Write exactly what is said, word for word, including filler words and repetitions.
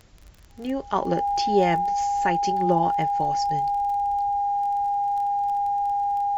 News outlet T M citing law enforcement